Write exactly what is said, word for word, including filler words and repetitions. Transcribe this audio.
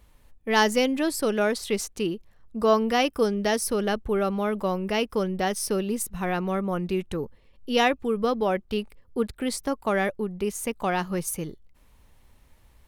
ৰাজেন্দ্ৰ চোলৰ সৃষ্টি গংগাইকোণ্ডাচোলাপুৰমৰ গংগাইকোণ্ডাচোলিছভাৰামৰ মন্দিৰটো ইয়াৰ পূৰ্বৱৰ্তীক উৎকৃষ্ট কৰাৰ উদ্দেশ্যে কৰা হৈছিল।